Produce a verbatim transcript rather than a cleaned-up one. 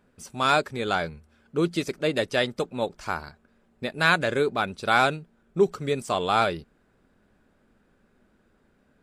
สมาร์คเนียลังดูจีสิกได้แต่ใจตกหมกถ่าเนน่าได้รื้อบันจานนุกเมียนสอนลาย